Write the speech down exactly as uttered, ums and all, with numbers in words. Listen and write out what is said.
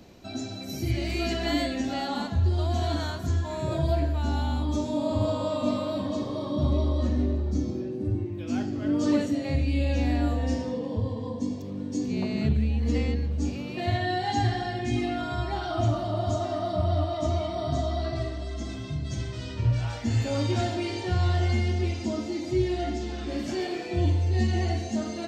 Voglio evitare mi posizione de ser mujer esta